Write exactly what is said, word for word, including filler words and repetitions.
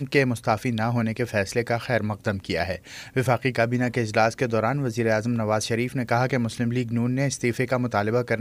के मुस्ताफ़ी ना होने के फैसले का खैर मकदम किया है। वफाकी काबीना के इजलास के दौरान वज़ीर आज़म नवाज शरीफ ने कहा कि मुस्लिम लीग नून ने इस्तीफ़े का मुतालबा करने